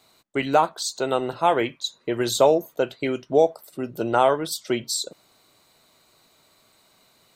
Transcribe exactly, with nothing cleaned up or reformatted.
Relaxed and unhurried, he resolved that he would walk through the narrow streets